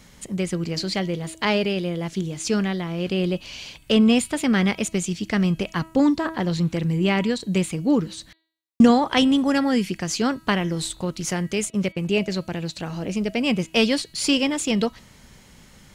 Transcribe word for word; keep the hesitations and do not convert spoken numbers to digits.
de Seguridad Social de las A R L, de la afiliación a la A R L, en esta semana específicamente apunta a los intermediarios de seguros. No hay ninguna modificación para los cotizantes independientes o para los trabajadores independientes. Ellos siguen haciendo